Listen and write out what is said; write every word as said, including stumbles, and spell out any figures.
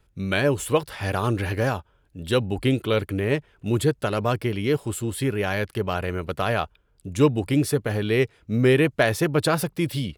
میں اس وقت حیران رہ گیا جب بکنگ کلرک نے مجھے طلبہ کے لیے خصوصی رعایت کے بارے میں بتایا جو بکنگ سے پہلے میرے پیسے بچا سکتی تھی۔